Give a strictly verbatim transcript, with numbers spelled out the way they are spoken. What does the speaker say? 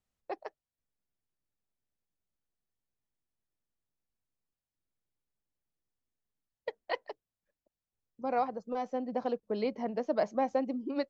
مره واحده اسمها ساندي دخلت كليه هندسه بقى اسمها ساندي من